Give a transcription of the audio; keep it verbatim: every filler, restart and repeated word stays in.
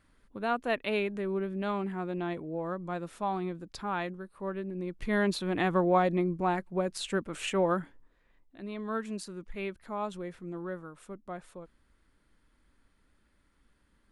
Without that aid, they would have known how the night wore by the falling of the tide recorded in the appearance of an ever-widening black wet strip of shore, and the emergence of the paved causeway from the river, foot by foot.